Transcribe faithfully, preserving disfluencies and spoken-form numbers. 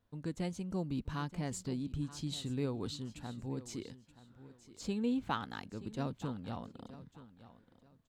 勇哥占星共笔 Podcast 的 E P 七十六，我是传播姐。情理法哪一个比较重要呢？